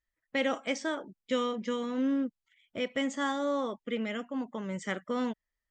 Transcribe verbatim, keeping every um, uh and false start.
Pero eso yo, yo mm, he pensado primero como comenzar con